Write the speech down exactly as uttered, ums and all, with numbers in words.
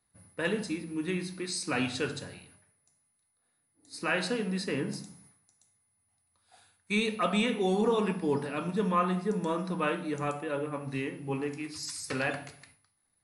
पहली चीज मुझे इस पे स्लाइसर चाहिए। स्लाइसर इन द सेंस कि अब ये ओवरऑल रिपोर्ट है। अब मुझे मान लीजिए मंथ वाइज यहाँ पे अगर हम दें, बोले कि सेलेक्ट